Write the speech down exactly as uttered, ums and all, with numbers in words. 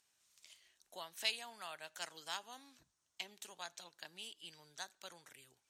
Quan feia una hora que rodàvem, hem trobat el camí inundat per un riu.